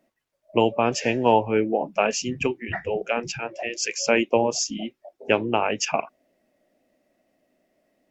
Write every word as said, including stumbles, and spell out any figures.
老闆請我去黃大仙竹園道間餐廳食西多士飲奶茶